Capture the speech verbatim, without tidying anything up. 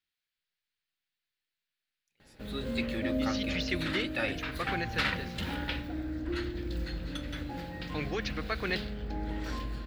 Et si tu sais où il est, tu peux pas connaître sa vitesse. En gros, tu peux pas connaître